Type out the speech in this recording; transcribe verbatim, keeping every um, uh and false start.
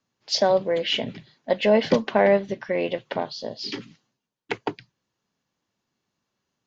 Celebration: a joyful part of the creative process.